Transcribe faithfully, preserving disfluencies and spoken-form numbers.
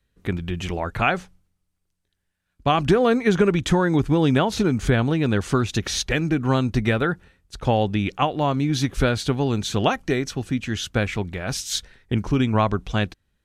in the Digital Archive. Bob Dylan is going to be touring with Willie Nelson and family in their first extended run together. It's called the Outlaw Music Festival, and select dates will feature special guests, including Robert Plant.